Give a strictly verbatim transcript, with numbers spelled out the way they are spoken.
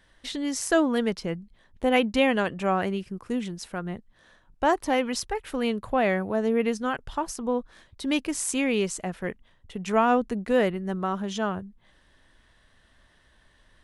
It is so limited that I dare not draw any conclusions from it, but I respectfully inquire whether it is not possible to make a serious effort to draw out the good in the Mahajan.